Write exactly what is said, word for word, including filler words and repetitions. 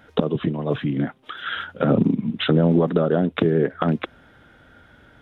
fino alla fine. Um, se andiamo a guardare anche, anche